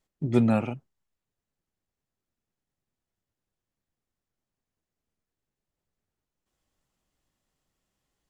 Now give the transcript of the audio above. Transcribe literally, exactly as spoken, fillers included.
Bener.